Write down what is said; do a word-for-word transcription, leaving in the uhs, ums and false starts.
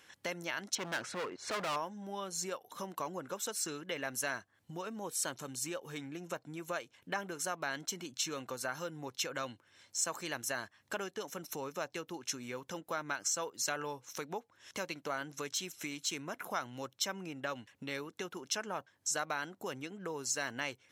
tem nhãn trên mạng xã hội, sau đó mua rượu không có nguồn gốc xuất xứ để làm giả. Mỗi một sản phẩm rượu hình linh vật như vậy đang được rao bán trên thị trường có giá hơn một triệu đồng. Sau khi làm giả, các đối tượng phân phối và tiêu thụ chủ yếu thông qua mạng xã hội Zalo, Facebook. Theo tính toán, với chi phí chỉ mất khoảng một trăm nghìn đồng nếu tiêu thụ chót lọt, giá bán của những đồ giả này